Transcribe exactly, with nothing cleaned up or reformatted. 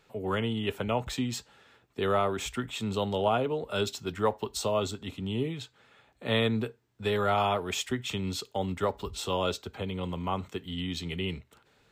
or any epinoxys, there are restrictions on the label as to the droplet size that you can use, and there are restrictions on droplet size depending on the month that you're using it in.